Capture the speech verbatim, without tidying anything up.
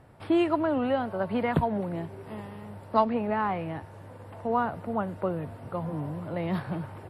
พี่ก็ไม่รู้เรื่องแต่พี่ได้ข้อมูลไงร้องเพลงได้อย่างเงี้ยเพราะว่าพวกมันเปิดกระหูอะไรเงี้ย